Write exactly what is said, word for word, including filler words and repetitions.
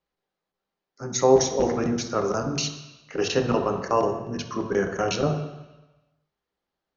Tan sols els raïms tardans, creixent al bancal més proper a casa